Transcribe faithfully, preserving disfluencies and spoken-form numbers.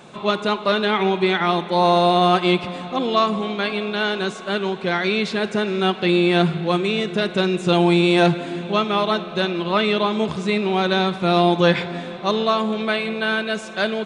وتقنع بعطائك. اللهم إنا نسألك عيشة نقية وميتة سوية ومردا غير مخز ولا فاضح. اللهم إنا نسألك